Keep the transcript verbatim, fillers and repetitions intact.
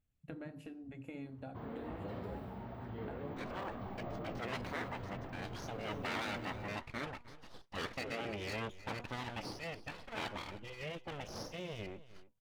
dimension became Doctor Strange.